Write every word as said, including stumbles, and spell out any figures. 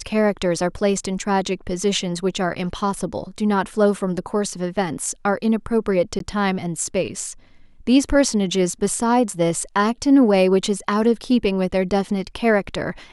Characters are placed in tragic positions which are impossible, do not flow from the course of events, are inappropriate to time and space. These personages, besides this, act in a way which is out of keeping with their definite character